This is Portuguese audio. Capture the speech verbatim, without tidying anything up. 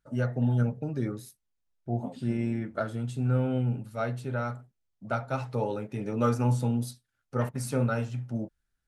e a comunhão com Deus, porque a gente não vai tirar da cartola, entendeu? Nós não somos profissionais de público.